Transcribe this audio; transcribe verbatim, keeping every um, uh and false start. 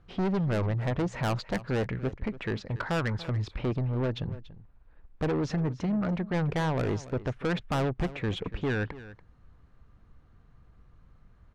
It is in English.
Heathen Rowan had his house decorated with pictures and carvings from his pagan religion. But it was in the dim underground galleries that the first Bible pictures appeared.